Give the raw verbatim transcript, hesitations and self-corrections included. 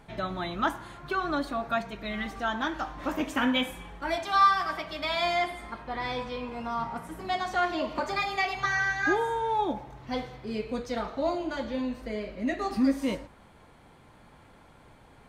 と思います。今日の紹介してくれる人はなんと小関さんです。こんにちは、小関です。アップライジングのおすすめの商品、こちらになります。おはい、えー、こちら本田純正 N ボックス。